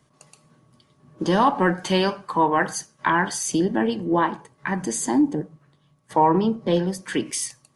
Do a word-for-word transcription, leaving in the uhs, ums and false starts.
The upper tail-coverts are silvery white at the center, forming pale streaks.